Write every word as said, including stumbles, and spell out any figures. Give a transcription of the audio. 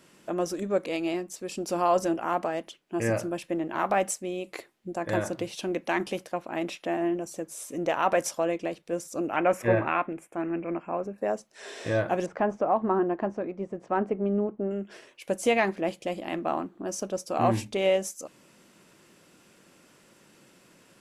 immer so Übergänge zwischen zu Hause und Arbeit. Dann hast du zum Ja, Beispiel einen Arbeitsweg und da kannst du ja, dich schon gedanklich darauf einstellen, dass du jetzt in der Arbeitsrolle gleich bist und andersrum ja, abends dann, wenn du nach Hause fährst. ja, Aber das kannst du auch machen. Da kannst du diese zwanzig Minuten Spaziergang vielleicht gleich einbauen. Weißt du, dass du hm, aufstehst